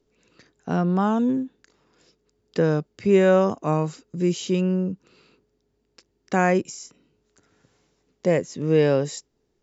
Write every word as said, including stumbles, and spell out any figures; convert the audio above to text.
among the peal of wishing tides that will